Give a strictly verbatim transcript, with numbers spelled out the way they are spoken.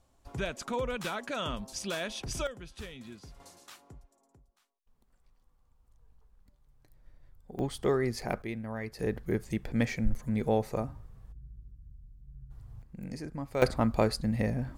That's Coda.com slash service changes. All stories have been narrated with the permission from the author. This is my first time posting here,